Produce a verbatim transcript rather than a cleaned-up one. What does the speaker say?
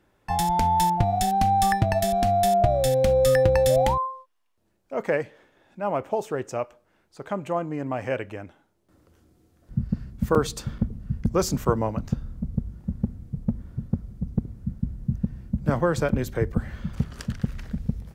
Okay, now my pulse rate's up, so come join me in my head again. First, listen for a moment. Now, where's that newspaper?